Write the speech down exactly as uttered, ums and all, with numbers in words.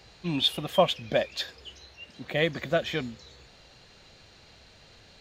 for the first bit, okay, because that's your